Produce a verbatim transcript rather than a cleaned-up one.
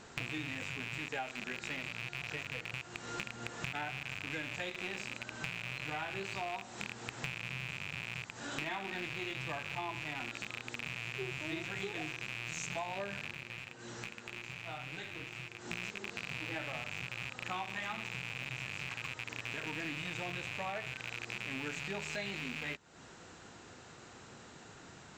I'm doing this with two thousand grit sand, sandpaper. Alright, we're going to take this, dry this off. Now we're going to get into our compounds. These are even smaller uh, liquids. We have a compound that we're going to use on this product, and we're still sanding.